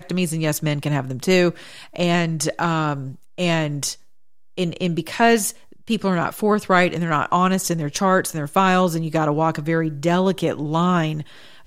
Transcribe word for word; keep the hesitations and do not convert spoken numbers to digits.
and yes, men can have them too. And, um, and, and, and because people are not forthright and they're not honest in their charts and their files, and you got to walk a very delicate line